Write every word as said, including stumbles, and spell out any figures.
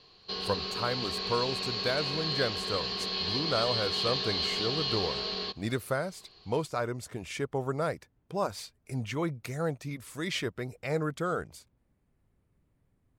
From timeless pearls to dazzling gemstones, Blue Nile has something she'll adore. Need it fast? Most items can ship overnight. Plus, enjoy guaranteed free shipping and returns.